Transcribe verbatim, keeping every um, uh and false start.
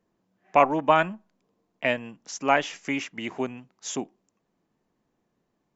paru bun, and sliced fish Bee Hoon Soup.